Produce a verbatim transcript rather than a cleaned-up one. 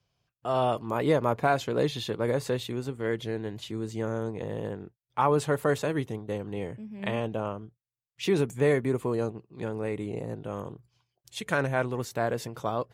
Uh, my yeah, my past relationship. Like I said, she was a virgin and she was young, and I was her first everything, damn near. Mm-hmm. And um, she was a very beautiful young young lady, and um, she kind of had a little status and clout.